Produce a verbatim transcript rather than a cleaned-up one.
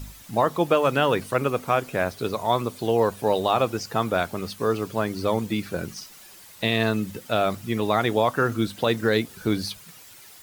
Marco Bellinelli, friend of the podcast, is on the floor for a lot of this comeback when the Spurs are playing zone defense. And, um, you know, Lonnie Walker, who's played great, who's